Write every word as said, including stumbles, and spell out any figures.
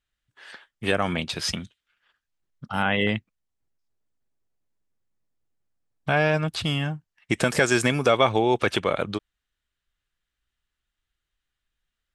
geralmente, assim. Aí, é, não tinha. E tanto que às vezes nem mudava a roupa, tipo,